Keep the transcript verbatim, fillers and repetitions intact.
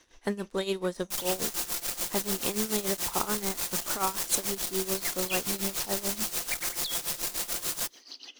and the blade was of gold, having inlaid upon it a cross of the heroes for lightning of heaven.